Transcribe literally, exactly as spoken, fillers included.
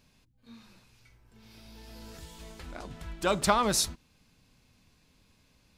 Well, Doug Thomas.